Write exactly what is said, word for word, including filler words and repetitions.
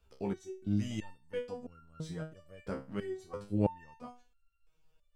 olisi liian vetovoimaisia ja veisivät huomiota